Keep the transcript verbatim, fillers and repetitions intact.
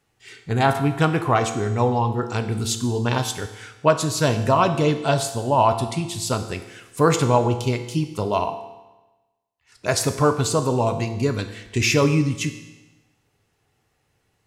And after we come to Christ, we are no longer under the schoolmaster. What's it saying? God gave us the law to teach us something. First of all, we can't keep the law. That's the purpose of the law being given, to show you that you